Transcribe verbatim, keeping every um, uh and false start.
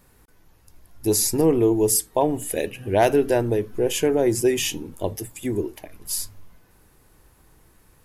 The Snurler was pump-fed rather than by pressurization of the fuel tanks.